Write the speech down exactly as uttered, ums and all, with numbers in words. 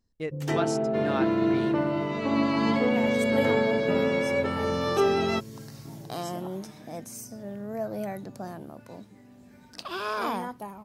It must not rain. And it's really hard to play on mobile. Ah!